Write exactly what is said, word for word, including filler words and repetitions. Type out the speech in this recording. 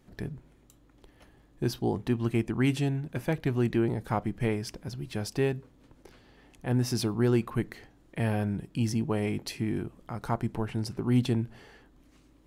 This will duplicate the region, effectively doing a copy paste as we just did. And this is a really quick and easy way to uh, copy portions of the region